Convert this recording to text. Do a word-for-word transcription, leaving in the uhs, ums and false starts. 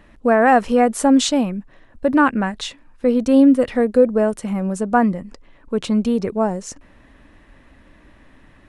whereof he had some shame, but not much, for he deemed that her good will to him was abundant, which indeed it was.